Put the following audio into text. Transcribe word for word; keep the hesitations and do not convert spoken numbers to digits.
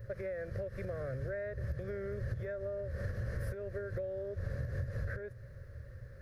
Again, Pokemon red, blue, yellow, silver, gold, crystal.